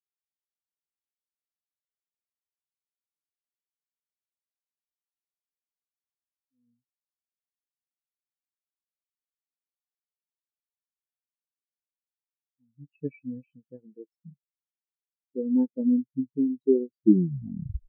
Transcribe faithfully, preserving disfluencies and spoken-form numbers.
嗯。嗯，确实能省下很多钱。行，那咱们今天就嗯